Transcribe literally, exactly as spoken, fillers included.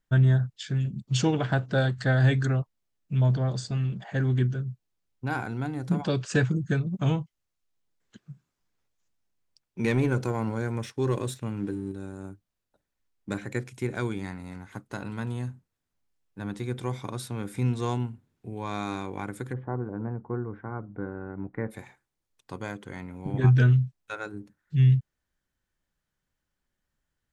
ألمانيا عشان شغل حتى كهجرة. الموضوع أصلا حلو جدا. لا ألمانيا طبعا. أنت تسافر كده أه. جميلة طبعا، وهي مشهورة أصلا بال بحاجات كتير قوي يعني يعني حتى ألمانيا لما تيجي تروحها أصلا بيبقى في نظام و... وعلى فكرة الشعب الألماني كله شعب آه، مكافح بطبيعته يعني، وهو عارف جدا. يشتغل. مم.